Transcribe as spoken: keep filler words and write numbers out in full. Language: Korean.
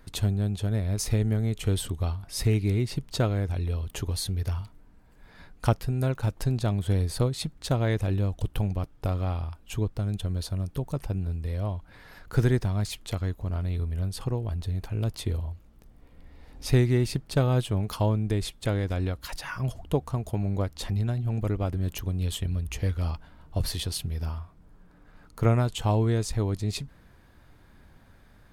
이천 년 전에 세 명의 죄수가 세 개의 십자가에 달려 죽었습니다. 같은 날 같은 장소에서 십자가에 달려 고통받다가 죽었다는 점에서는 똑같았는데요. 그들이 당한 십자가의 고난의 의미는 서로 완전히 달랐지요. 세 개의 십자가 중 가운데 십자가에 달려 가장 혹독한 고문과 잔인한 형벌을 받으며 죽은 예수님은 죄가 없으셨습니다. 그러나 좌우에 세워진 십